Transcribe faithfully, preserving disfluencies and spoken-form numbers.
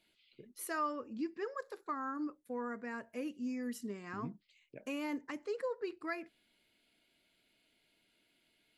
So you've been with the firm for about eight years now, mm-hmm. yeah. and I think it would be great